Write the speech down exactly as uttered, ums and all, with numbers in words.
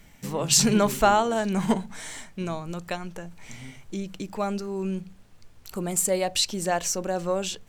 voz, não fala, não, não, não canta. E, e quando comecei a pesquisar sobre a voz,